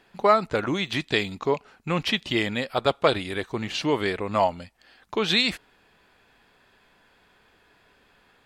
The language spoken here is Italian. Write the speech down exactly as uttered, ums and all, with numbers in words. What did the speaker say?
quanto Luigi Tenco non ci tiene ad apparire con il suo vero nome. Così